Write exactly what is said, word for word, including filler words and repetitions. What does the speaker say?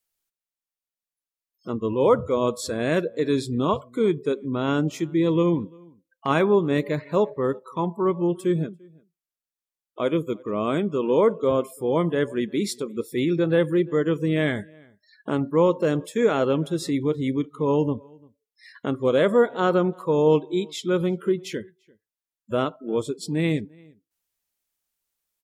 And the Lord God said, "It is not good that man should be alone. I will make a helper comparable to him." Out of the ground the Lord God formed every beast of the field and every bird of the air, and brought them to Adam to see what he would call them. And whatever Adam called each living creature, that was its name.